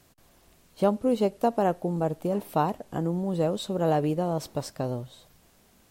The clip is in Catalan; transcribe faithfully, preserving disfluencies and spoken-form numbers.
Hi ha un projecte per a convertir el far en un museu sobre la vida dels pescadors.